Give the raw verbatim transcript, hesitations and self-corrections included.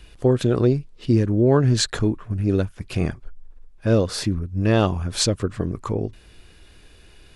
Fortunately, he had worn his coat when he left the camp, else he would now have suffered from the cold.